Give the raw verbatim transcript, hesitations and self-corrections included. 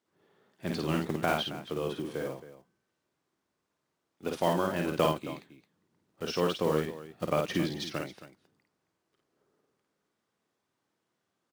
and to learn compassion for those who fail. The Farmer and the Donkey, a short story about choosing strength.